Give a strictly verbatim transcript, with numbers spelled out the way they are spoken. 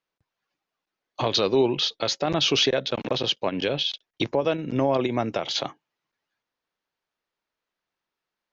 Els adults estan associats amb les esponges i poden no alimentar-se.